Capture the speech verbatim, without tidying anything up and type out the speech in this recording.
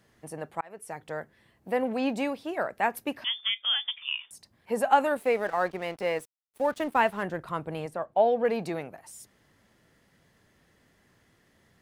in the private sector than we do here. That's because his other favorite argument is Fortune five hundred companies are already doing this.